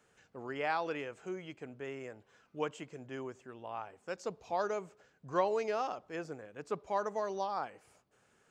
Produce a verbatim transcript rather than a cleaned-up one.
the reality of who you can be and what you can do with your life. That's a part of growing up, isn't it? It's a part of our life.